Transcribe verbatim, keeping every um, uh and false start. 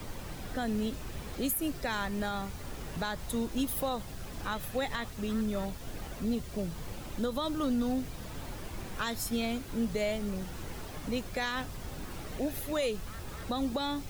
Kani, isinka na batu ifo afwe akbinyon nikun. Novembre nous afien nde nous. Nika ufwe bang bang